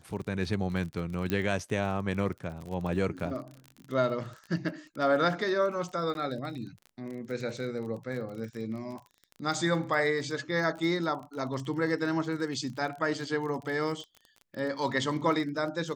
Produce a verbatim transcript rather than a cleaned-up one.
Frankfurt en ese momento, no llegaste a Menorca o a Mallorca. No, claro. La verdad es que yo no he estado en Alemania, mm, pese a ser de europeo. Es decir, no, no ha sido un país. Es que aquí la, la costumbre que tenemos es de visitar países europeos eh, o que son colindantes o